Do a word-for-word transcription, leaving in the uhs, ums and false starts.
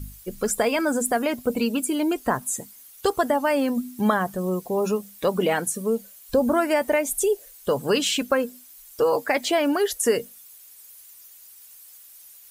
и постоянно заставляют потребителя метаться, то подавая им матовую кожу, то глянцевую, то брови отрасти, то выщипай, то качай мышцы.